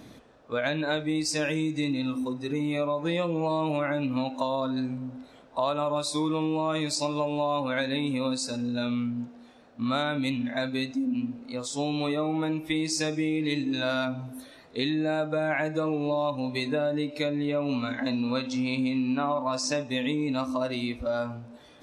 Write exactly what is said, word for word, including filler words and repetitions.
وعن أبي سعيد الخدري رضي الله عنه قال قال رسول الله صلى الله عليه وسلم ما من عبد يصوم يوما في سبيل الله إلا باعد الله بذلك اليوم عن وجهه النار سبعين خريفا